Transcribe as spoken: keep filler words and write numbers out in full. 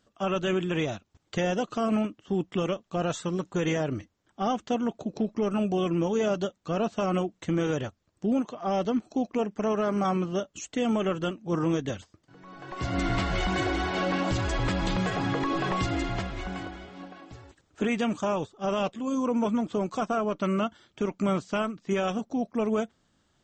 arada bildirýär. Täze kanun suutlara garaşdyrlyk berýärmi? Awtorlyk hukuklarynyň bozulmagy ýa-da gara sanaw kime gerek? Bugünkü adam hukuklary programmamyzda şu temalardan gurrun ederiz. Freedom House, Azatlyk uýgurmasynyň soňky hasabatyna Türkmenistan siýasy hukuklar we